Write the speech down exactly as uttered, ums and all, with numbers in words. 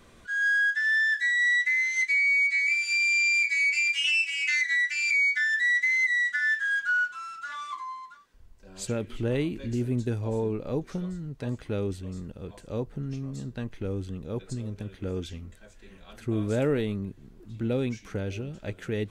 So I play, leaving the hole open, then closing, opening and then closing, opening and then closing. Through varying blowing pressure, I create